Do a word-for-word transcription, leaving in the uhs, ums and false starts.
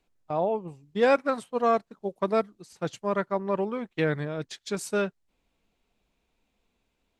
Ya o bir yerden sonra artık o kadar saçma rakamlar oluyor ki yani açıkçası